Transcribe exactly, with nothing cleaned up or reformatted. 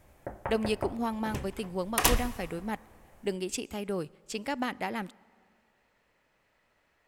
Đồng Nhi cũng hoang mang với tình huống mà cô đang phải đối mặt. Đừng nghĩ chị thay đổi, chính các bạn đã làm